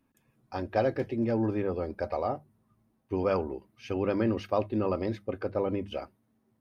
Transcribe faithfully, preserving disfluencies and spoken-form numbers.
Encara que tingueu l'ordinador en català, proveu-lo, segurament us faltin elements per catalanitzar.